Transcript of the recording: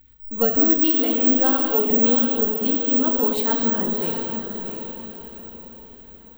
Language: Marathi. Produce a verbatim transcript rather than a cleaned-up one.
वधू ही लेहंगा, ओढणी, कुर्ती किंवा पोशाख घालते.